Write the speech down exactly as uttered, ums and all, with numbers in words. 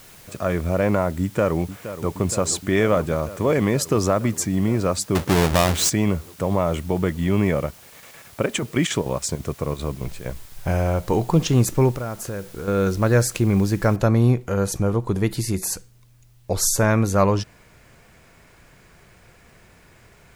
aj v hre na gitaru, dokonca spievať a tvoje miesto za bicími zastúpil váš syn Tomáš Bobek junior. Prečo prišlo vlastne toto rozhodnutie? Po ukončení spolupráce s maďarskými muzikantami sme v roku dvetisícosem založili